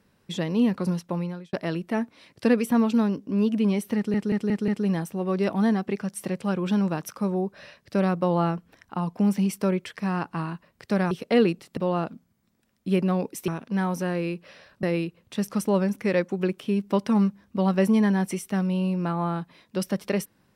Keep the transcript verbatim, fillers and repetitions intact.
ženy, ako sme spomínali, že elita, ktoré by sa možno nikdy nestretli letli na slobode. Ona napríklad stretla Ruženu Vackovú, ktorá bola kunsthistorička a ktorá ich elit bola jednou z tých naozaj tej Československej republiky. Potom bola väznená nacistami, mala dostať trest